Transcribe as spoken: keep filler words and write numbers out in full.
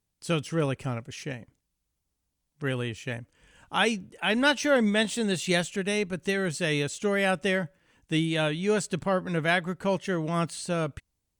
So it's really kind of a shame. Really a shame. I, I'm not sure I mentioned this yesterday, but there is a, a story out there. The uh, U S Department of Agriculture wants uh,